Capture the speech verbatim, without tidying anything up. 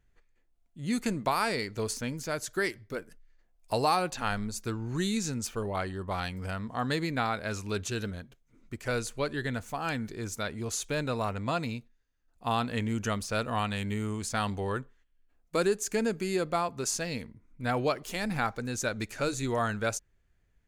You can buy those things, that's great, but a lot of times the reasons for why you're buying them are maybe not as legitimate, because what you're going to find is that you'll spend a lot of money on a new drum set or on a new soundboard, but it's going to be about the same. Now, what can happen is that because you are investing